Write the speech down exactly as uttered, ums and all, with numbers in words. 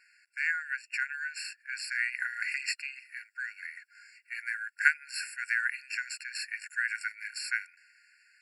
They are as generous as they are hasty and burly, and their repentance for their injustice is greater than their sin.